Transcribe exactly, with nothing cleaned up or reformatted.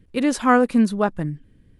It is Harlequin's weapon.